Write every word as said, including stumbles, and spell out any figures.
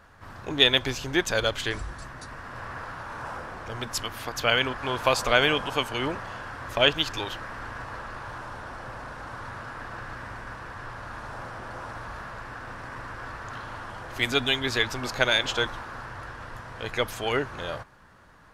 Und wir ein bisschen die Zeit abstehen. Mit zwei, zwei Minuten oder fast drei Minuten Verfrühung fahre ich nicht los. Ich finde es halt nur irgendwie seltsam, dass keiner einsteigt. Ich glaube voll, naja.